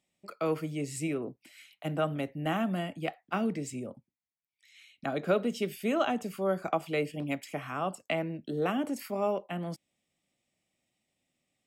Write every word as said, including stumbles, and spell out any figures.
over je ziel. En dan met name je oude ziel. Nou, ik hoop dat je veel uit de vorige aflevering hebt gehaald. En laat het vooral aan ons